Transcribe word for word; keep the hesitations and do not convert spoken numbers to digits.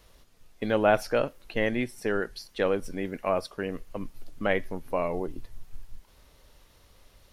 In Alaska, candies, syrups, jellies and even ice cream are made from fireweed.